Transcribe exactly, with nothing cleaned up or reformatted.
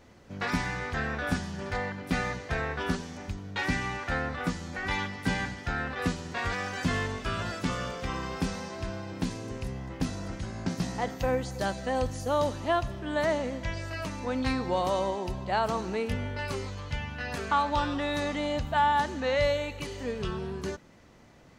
At first I felt so helpless when you walked out on me. I wondered if I'd make it through.